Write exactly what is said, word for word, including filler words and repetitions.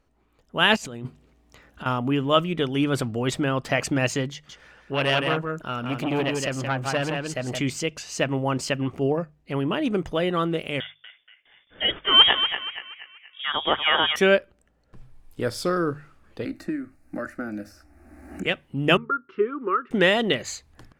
Lastly, um, we'd love you to leave us a voicemail, text message, whatever. Um, you um, can do it at seven five seven, seven two six, seven one seven four, and we might even play it on the air. To it. Yes, sir. Day two, March Madness. Yep, number two, March Madness.